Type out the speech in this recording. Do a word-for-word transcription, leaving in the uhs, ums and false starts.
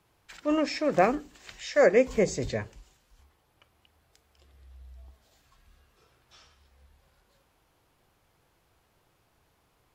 Bunu şuradan şöyle keseceğim.